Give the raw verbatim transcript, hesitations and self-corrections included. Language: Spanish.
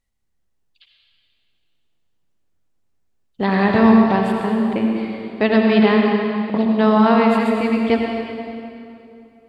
Claro, bastante. Pero mira, uno a veces tiene que